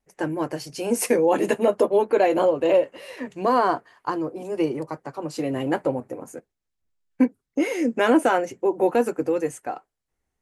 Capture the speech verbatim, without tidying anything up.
た、もう私人生終わりだなと思うくらいなので、まあ、あの、犬でよかったかもしれないなと思ってます。奈々さん、おご家族どうですか？